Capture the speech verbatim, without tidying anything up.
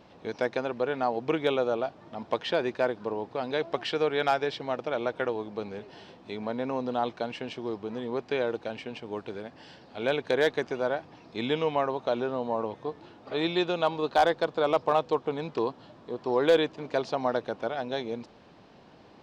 ಇವತ್ತು ಯಾಕಂದರೆ ಬರೀ ನಾವು ಒಬ್ರು ಗೆಲ್ಲೋದಲ್ಲ, ನಮ್ಮ ಪಕ್ಷ ಅಧಿಕಾರಕ್ಕೆ ಬರಬೇಕು. ಹಂಗಾಗಿ ಪಕ್ಷದವ್ರು ಏನು ಆದೇಶ ಮಾಡ್ತಾರೆ ಎಲ್ಲ ಕಡೆ ಹೋಗಿ ಬಂದಿನಿ. ಈಗ ಮೊನ್ನೆನೂ ಒಂದು ನಾಲ್ಕು ಕಾನ್ಸ್ಟಿಟ್ಯೂನ್ಸಿಗೆ ಹೋಗಿ ಬಂದಿನಿ, ಇವತ್ತು ಎರಡು ಕಾನ್ಸ್ಟಿಟ್ಯೂನ್ಸಿಗೆ ಹೊಟ್ಟಿದ್ದೀನಿ. ಅಲ್ಲೆಲ್ಲಿ ಕರೆಯೋಕತ್ತಿದ್ದಾರೆ, ಇಲ್ಲಿನೂ ಮಾಡ್ಬೇಕು ಅಲ್ಲಿನೂ ಮಾಡಬೇಕು. ಇಲ್ಲಿದು ನಮ್ಮದು ಕಾರ್ಯಕರ್ತರೆಲ್ಲ ಪಣ ತೊಟ್ಟು ನಿಂತು ಇವತ್ತು ಒಳ್ಳೆ ರೀತಿಯಿಂದ ಕೆಲಸ ಮಾಡೋಕತ್ತಾರೆ. ಹಂಗಾಗಿ ಏನು